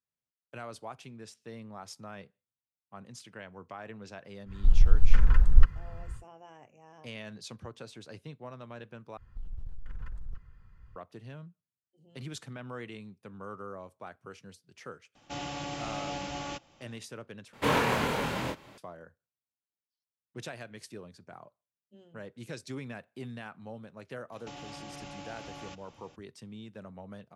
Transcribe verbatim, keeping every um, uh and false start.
And I was watching this thing last night on Instagram where Biden was at A M E Church. Oh, I saw that, yeah. And some protesters, I think one of them might have been black, interrupted him. Mm-hmm. And he was commemorating the murder of black parishioners at the church. Um, and they stood up and interrupted fire, which I have mixed feelings about. Mm. Right. Because doing that in that moment, like there are other places to do that that feel more appropriate to me than a moment